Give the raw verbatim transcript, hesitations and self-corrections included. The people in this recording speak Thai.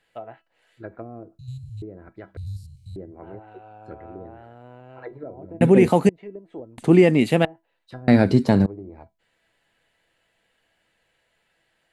ต่อนะแล้วก็เรียนนะครับอยากไปเรียนเพราะไม่เคยสวนทุเรียนอะไรที่แบบจันทบุรีเขาขึ้นชื่อเรื่องสวนทุเรียนนี่ใช่ไหมใช่ครับที่จันทบุรีครับ